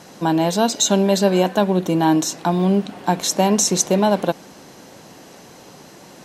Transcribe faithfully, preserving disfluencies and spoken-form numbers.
Les maneses són més aviat aglutinants, amb un extens sistema de preferència.